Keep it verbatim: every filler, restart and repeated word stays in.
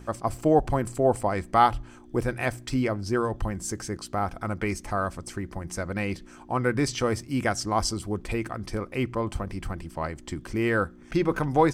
a four point four five bat with an F T of zero point six six bat and a base tariff of three point seven eight. Under this choice, E GAT's losses would take until April twenty twenty-five to clear. People can voice